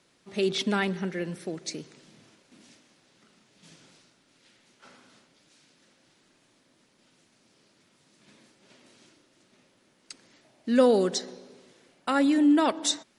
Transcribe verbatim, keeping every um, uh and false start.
Page nine hundred forty. Lord, are you not